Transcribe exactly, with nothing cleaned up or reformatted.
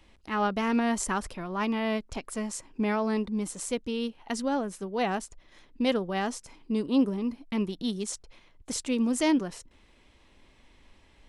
Alabama, South Carolina, Texas, Maryland, Mississippi, as well as the West, Middle West, New England, and the East, the stream was endless.